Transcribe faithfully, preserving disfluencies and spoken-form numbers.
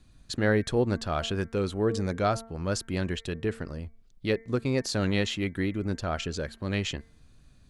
Mary told Natasha that those words in the Gospel must be understood differently, yet looking at Sonia, she agreed with Natasha's explanation.